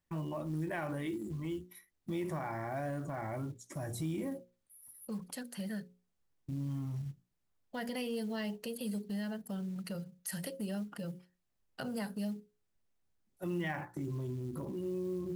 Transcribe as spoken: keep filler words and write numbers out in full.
một ngọn núi nào đấy thì mới mới thỏa thỏa thỏa chí ấy. Ừ, chắc thế rồi. Ừ. Ngoài cái này, ngoài cái thể dục này ra bạn còn kiểu sở thích gì không, kiểu âm nhạc gì không? Âm nhạc thì mình cũng